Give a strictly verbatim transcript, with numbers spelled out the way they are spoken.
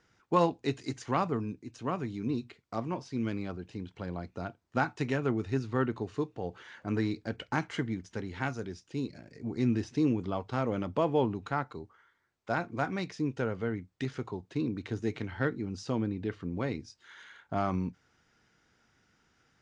Well, it, it's rather it's rather unique. I've not seen many other teams play like that. That together with his vertical football and the at- attributes that he has at his team in this team with Lautaro and above all Lukaku, that that makes Inter a very difficult team because they can hurt you in so many different ways. Um,